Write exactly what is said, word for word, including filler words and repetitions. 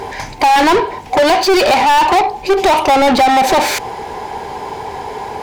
tanam ko lacciri e haako hittortono jamma fof